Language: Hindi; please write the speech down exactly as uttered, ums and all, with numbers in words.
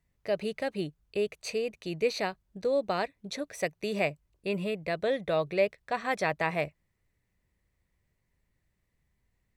कभी कभी, एक छेद की दिशा दो बार झुक सकती है, इन्हें डबल डॉगलेग कहा जाता है।